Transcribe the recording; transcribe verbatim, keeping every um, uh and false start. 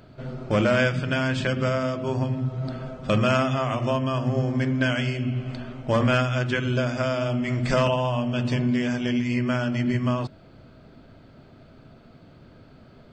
ولا يفنى شبابهم، فما أعظمه من نعيم وما أجلها من كرامة لأهل الإيمان بما